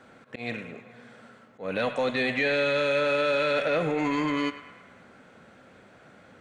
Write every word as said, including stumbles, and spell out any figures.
ولقد جاءهم